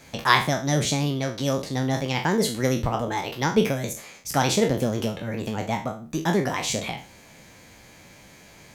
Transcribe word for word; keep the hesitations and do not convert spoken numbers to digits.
I felt no shame, no guilt, no nothing, and I found this really problematic. Not because Scotty should have been feeling guilt or anything like that, but the other guy should have.